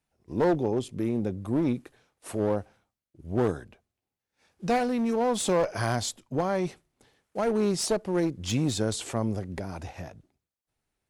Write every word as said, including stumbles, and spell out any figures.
Logos being the Greek for word. Darlene, you also asked why, why we separate Jesus from the Godhead.